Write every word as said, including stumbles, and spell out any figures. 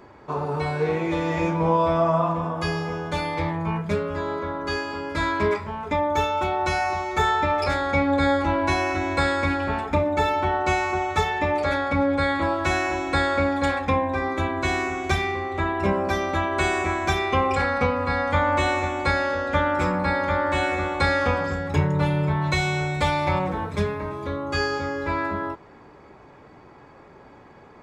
et moi.